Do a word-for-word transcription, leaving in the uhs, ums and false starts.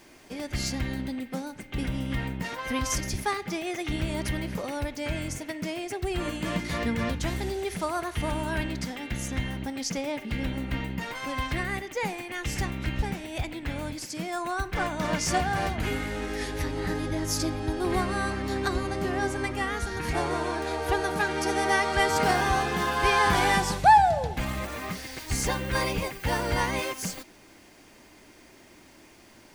Hear the sound and you bump the beat. three sixty-five days a year, twenty-four a day, seven days a week. Now when you're driving in your four by four and you turn this up on your stereo, with a night a day, now stop your play and you know you still want more. So find a honey that's standing on the wall, all the girls and the guys on the floor, from the front to the back, let's go. Feel this, woo! Somebody hit the lights.